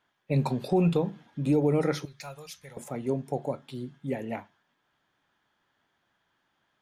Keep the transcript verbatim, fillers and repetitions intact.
En conjunto, dio buenos resultados pero falló un poco aquí y allá.